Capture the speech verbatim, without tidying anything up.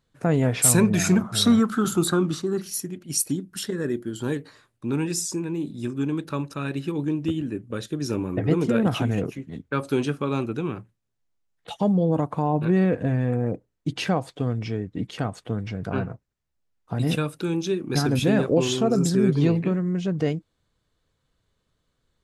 Sen Sen yaşamım ya. düşünüp bir şey Hani yapıyorsun. Sen bir şeyler hissedip isteyip bir şeyler yapıyorsun. Hayır. Bundan önce sizin hani yıl dönümü tam tarihi o gün değildi. Başka bir zamandı değil mi? evet Daha yani iki üç hani iki hafta önce falandı değil mi? tam olarak abi Ha, e, iki hafta önceydi. iki hafta önceydi ha. aynen. İki Hani hafta önce mesela bir yani şey ve o yapmamanızın sırada bizim sebebi yıl neydi? dönümümüze denk